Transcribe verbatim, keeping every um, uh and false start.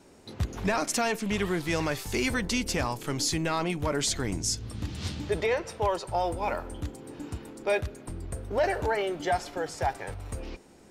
Now it's time for me to reveal my favorite detail from Tsunami water screens. The dance floor is all water, but let it rain just for a second.